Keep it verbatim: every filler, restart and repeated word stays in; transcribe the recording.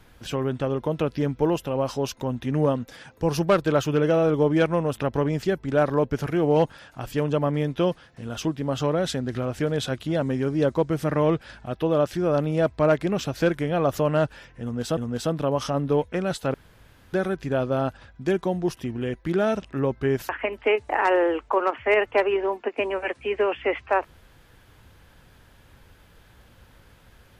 Solventado el contratiempo, los trabajos continúan. Por su parte, la subdelegada del Gobierno en nuestra provincia, Pilar López Riobó, hacía un llamamiento en las últimas horas, en declaraciones aquí a Mediodía Cope Ferrol, a toda la ciudadanía para que no se acerquen a la zona en donde están, donde están trabajando en las tareas de retirada del combustible. Pilar López. La gente, al conocer que ha habido un pequeño vertido, se está